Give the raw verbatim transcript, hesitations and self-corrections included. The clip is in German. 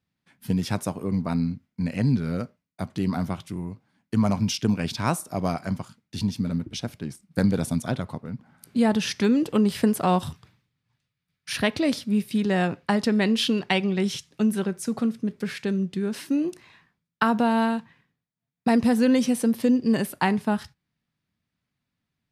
finde ich, hat es auch irgendwann ein Ende, ab dem einfach du immer noch ein Stimmrecht hast, aber einfach dich nicht mehr damit beschäftigst, wenn wir das ans Alter koppeln. Ja, das stimmt. Und ich finde es auch schrecklich, wie viele alte Menschen eigentlich unsere Zukunft mitbestimmen dürfen. Aber mein persönliches Empfinden ist einfach,